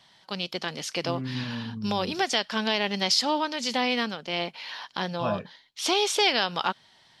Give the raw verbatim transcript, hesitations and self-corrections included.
ここに行ってたんですけうーど、もう今ん。じゃ考えられない昭和の時代なので、あの、はい。先生がもう